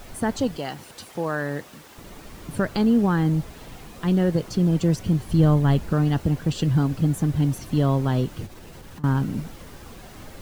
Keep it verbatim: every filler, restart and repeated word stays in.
such a gift for for anyone. I know that teenagers can feel like growing up in a Christian home can sometimes feel like um,